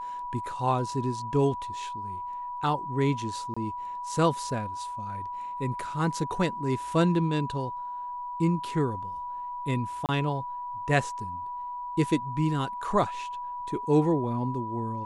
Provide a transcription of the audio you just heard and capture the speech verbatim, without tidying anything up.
because it is doltishly, outrageously self-satisfied, and consequently fundamental, incurable, and final, destined, if it be not crushed, to overwhelm the world